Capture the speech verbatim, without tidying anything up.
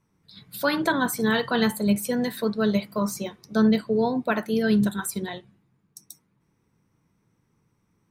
Fue internacional con la selección de fútbol de Escocia, donde jugó un partido internacional.